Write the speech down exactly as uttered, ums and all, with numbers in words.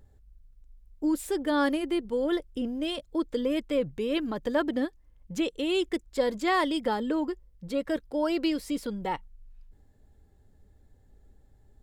उस गाने दे बोल इन्ने उतले ते बेमतलब न जे एह् इक चर्जै आह्‌ली गल्ल होग जेकर कोई बी उस्सी सुनदा ऐ।